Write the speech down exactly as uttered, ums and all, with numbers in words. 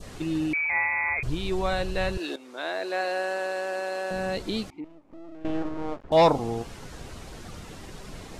ولا الملائكة مقربون